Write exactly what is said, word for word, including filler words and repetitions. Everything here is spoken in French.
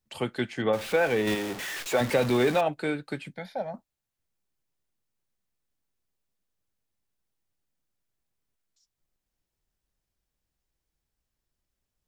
truc que tu vas faire et c'est un cadeau énorme que, que tu peux faire, hein.